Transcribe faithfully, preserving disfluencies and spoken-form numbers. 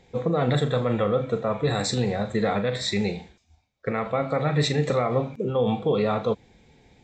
Walaupun Anda sudah mendownload, tetapi hasilnya tidak ada di sini. Kenapa? Karena di sini terlalu numpuk ya, atau